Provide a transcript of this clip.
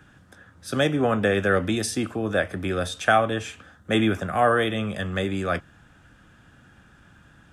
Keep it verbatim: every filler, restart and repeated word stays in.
So maybe one day there will be a sequel that could be less childish, maybe with an R rating, and maybe like